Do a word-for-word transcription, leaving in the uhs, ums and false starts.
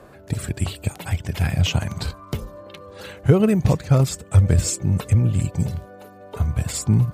die für dich geeigneter erscheint. Höre den Podcast am besten im Liegen. Am besten